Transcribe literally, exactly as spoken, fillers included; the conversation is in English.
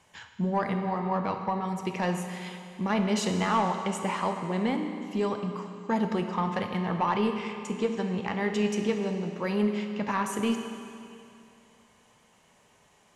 more and more and more about hormones, because my mission now is to help women feel incredibly confident in their body, to give them the energy, to give them the brain capacity